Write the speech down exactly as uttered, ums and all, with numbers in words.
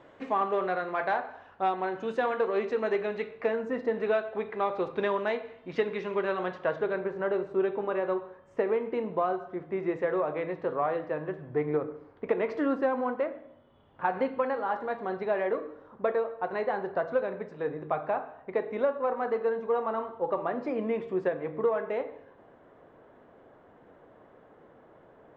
ఫామ్లో ఉన్నారనమాట. మనం చూసామంటే రోహిత్ శర్మ దగ్గర నుంచి కన్సిస్టెన్సీగా క్విక్ నాక్స్ వస్తూనే ఉన్నాయి. ఇషాన్ కిషన్ కూడా చాలా మంచి టచ్లో కనిపిస్తున్నాడు. Suryakumar Yadav seventeen balls fifty చేశాడు అగైనెస్ట్ రాయల్ ఛాలెంజర్స్ బెంగళూరు. ఇక నెక్స్ట్ చూసాము అంటే హార్దిక్ పాండ్యా లాస్ట్ మ్యాచ్ మంచిగా ఆడాడు, బట్ అతనైతే అంత టచ్లో కనిపించలేదు, ఇది పక్క. ఇక తిలక్ వర్మ దగ్గర నుంచి కూడా మనం ఒక మంచి ఇన్నింగ్స్ చూసాం. ఎప్పుడు అంటే